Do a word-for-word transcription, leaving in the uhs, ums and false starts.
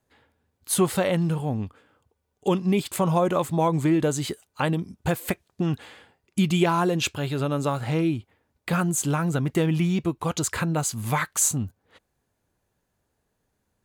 zur Veränderung und nicht von heute auf morgen will, dass ich einem perfekten Ideal entspreche, sondern sagt, hey, ganz langsam, mit der Liebe Gottes kann das wachsen.